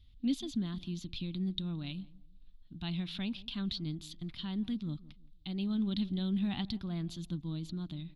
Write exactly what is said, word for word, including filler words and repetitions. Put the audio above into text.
Missus Matthews appeared in the doorway. By her frank countenance and kindly look, anyone would have known her at a glance as the boy's mother.